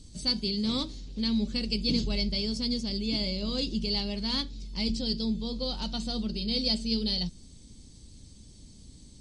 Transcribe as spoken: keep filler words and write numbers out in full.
Versátil, ¿no? Una mujer que tiene cuarenta y dos años al día de hoy y que la verdad ha hecho de todo un poco, ha pasado por Tinelli, ha sido una de las